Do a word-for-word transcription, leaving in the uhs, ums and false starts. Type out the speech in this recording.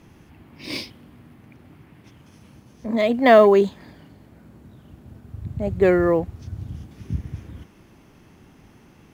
Hey, Noe. Hey, girl.